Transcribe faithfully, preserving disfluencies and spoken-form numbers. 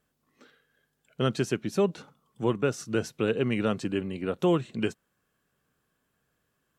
În acest episod vorbesc despre emigranții de migratori, despre